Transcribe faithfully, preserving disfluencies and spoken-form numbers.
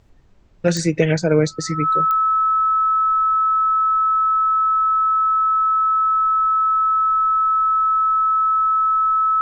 No sé si tengas algo específico.